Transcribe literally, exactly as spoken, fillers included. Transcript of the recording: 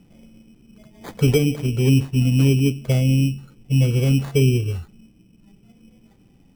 que dentro do ensino médio tem uma grande saída.